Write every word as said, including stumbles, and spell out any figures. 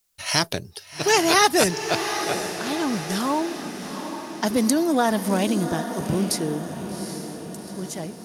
happened? What happened? I don't know. I've been doing a lot of writing about Ubuntu, which I